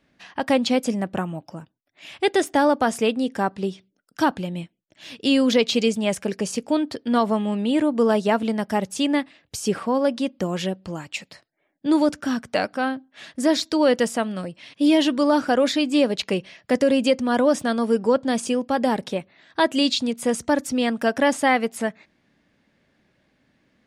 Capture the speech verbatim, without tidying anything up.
окончательно промокла. Это стало последней каплей, каплями. И уже через несколько секунд новому миру была явлена картина «Психологи тоже плачут». Ну вот как так, а? За что это со мной? Я же была хорошей девочкой, которой Дед Мороз на Новый год носил подарки. Отличница, спортсменка, красавица.